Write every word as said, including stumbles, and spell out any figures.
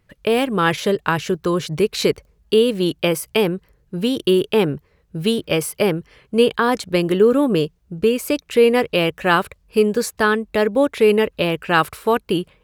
air marshal Ashutosh Dixit, A V S M, V A M, V S M ने आज बेंगलुरु में basic trainer aircraft Hindustan turbo trainer aircraft forty